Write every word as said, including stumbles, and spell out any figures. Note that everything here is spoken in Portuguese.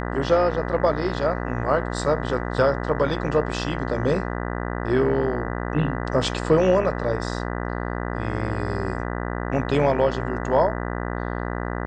Eu já, já trabalhei já com marketing, sabe? Já, já trabalhei com dropshipping também. Eu Sim. acho que foi um ano atrás. E montei uma loja virtual